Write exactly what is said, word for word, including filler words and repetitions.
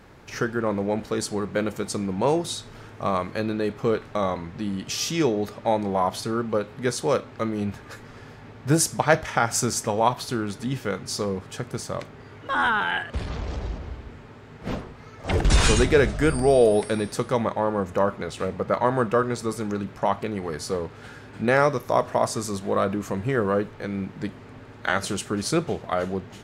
triggered on the one place where it benefits them the most. Um, and then they put um, the shield on the lobster, but guess what? I mean, this bypasses the lobster's defense, so check this out. So they get a good roll, and they took out my Armor of Darkness, right? But the Armor of Darkness doesn't really proc anyway, so now the thought process is what I do from here, right? And the answer is pretty simple. I would